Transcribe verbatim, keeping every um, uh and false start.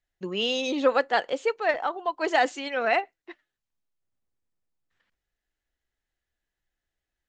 Luís ou Batata. É sempre alguma coisa assim, não é?